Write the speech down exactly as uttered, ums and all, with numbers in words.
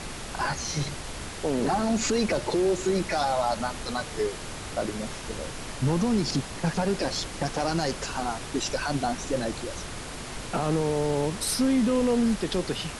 味、うん、軟水か硬水かはなんとなくありますけど、喉に引っかかるか引っかからないかってしか判断してない気がします。あのー、水道の水ってちょっと引っ